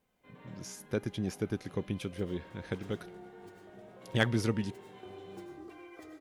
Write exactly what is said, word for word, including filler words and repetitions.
Stety czy niestety tylko pięciodrzwiowy hatchback. Jakby zrobili